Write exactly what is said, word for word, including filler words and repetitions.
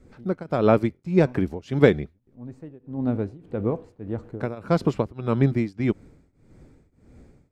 να καταλάβει τι ακριβώς συμβαίνει. Καταρχάς, προσπαθούμε να μην διεισδύουμε